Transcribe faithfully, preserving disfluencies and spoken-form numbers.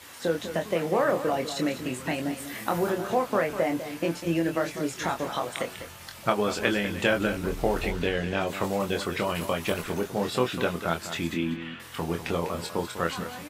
that they were obliged to make these payments and would incorporate them into the university's travel policy. That was Elaine Devlin reporting there. Now for more on this we're joined by Jennifer Whitmore, Social Democrats T D for Wicklow and spokesperson.